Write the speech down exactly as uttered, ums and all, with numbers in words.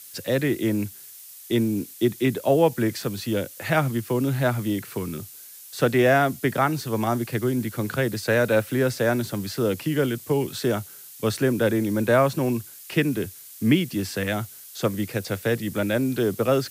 Så er det en, en, et, et overblik, som siger, her har vi fundet, her har vi ikke fundet. Så det er begrænset, hvor meget vi kan gå ind i de konkrete sager. Der er flere af sagerne, som vi sidder og kigger lidt på, ser, hvor slemt er det egentlig. Men der er også nogle kendte mediesager, som vi kan tage fat i. Blandt andet beredskab.